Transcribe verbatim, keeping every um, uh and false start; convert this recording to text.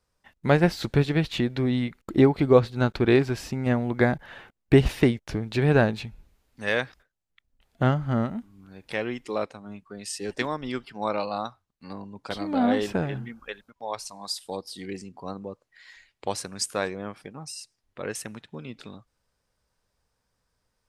Mas é super divertido e eu que gosto de natureza, assim, é um lugar perfeito, de verdade. É, Aham. eu quero ir lá também conhecer. Eu tenho um amigo que mora lá no, no Que Canadá. Ele, ele massa. me, ele me mostra umas fotos de vez em quando, bota, posta no Instagram. Eu falei, nossa, parece ser muito bonito lá.